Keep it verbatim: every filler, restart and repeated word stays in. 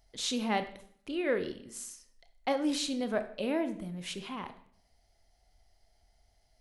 she had theories. At least she never aired them if she had.